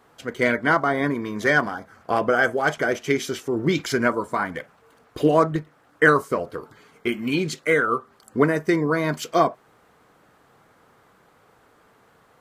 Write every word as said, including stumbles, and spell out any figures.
mechanic, not by any means am I, uh, but I've watched guys chase this for weeks and never find it. Plugged air filter. It needs air. When that thing ramps up,